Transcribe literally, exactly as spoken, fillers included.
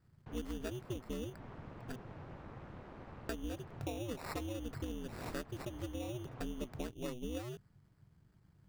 Are you the pole is somewhere between the surface of the world and the point where we are?